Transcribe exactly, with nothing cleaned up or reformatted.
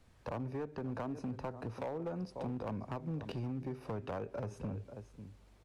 Dann wird den ganzen Tag gefaulenzt und am Abend gehen wir feudal essen.